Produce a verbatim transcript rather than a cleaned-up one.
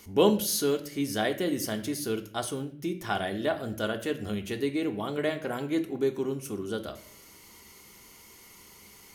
Bump सर्त ही जायत्या दिसांची सर्त आसून ती थारायिल्ल्या अंतराचेर न्हंयचे देगेर वांगड्यांक रांगेंत उबे करून सुरू जाता.